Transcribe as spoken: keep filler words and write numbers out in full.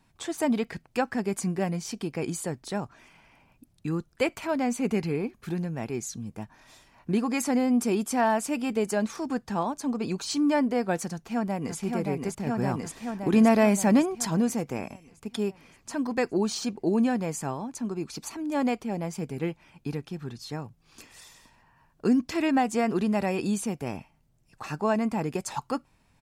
출산율이 급격하게 증가하는 시기가 있었죠. 요때 태어난 세대를 부르는 말이 있습니다. 미국에서는 제이 차 세계대전 후부터 천구백육십 년대에 걸쳐서 태어난 세대를 뜻하고요. 우리나라에서는 전후 세대, 특히 천구백오십오 년에서 천구백육십삼 년에 태어난 세대를 이렇게 부르죠. 은퇴를 맞이한 우리나라의 이 세대, 과거와는 다르게 적극